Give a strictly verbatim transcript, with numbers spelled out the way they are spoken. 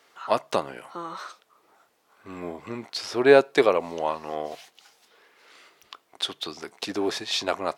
あったのよ。ああもうほんとそれやってからもうあのちょっと起動 し, しなくなっ